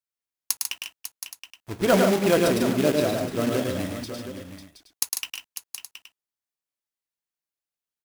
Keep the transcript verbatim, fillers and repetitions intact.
Upira mumukira cyane ugira cyane don't